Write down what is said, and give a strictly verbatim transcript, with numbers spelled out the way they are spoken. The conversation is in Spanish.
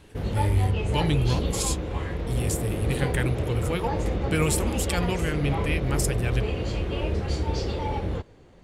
eh, bombing runs y, este, y dejan caer un poco de fuego, pero están buscando realmente más allá de